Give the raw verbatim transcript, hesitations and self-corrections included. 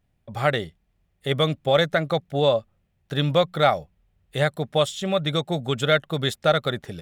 Verde ଏବଂ ପରେ ତାଙ୍କ ପୁଅ ତ୍ରିମ୍ବକ୍ ରାଓ ଏହାକୁ ପଶ୍ଚିମ ଦିଗକୁ ଗୁଜରାଟକୁ ବିସ୍ତାର କରିଥିଲେ ।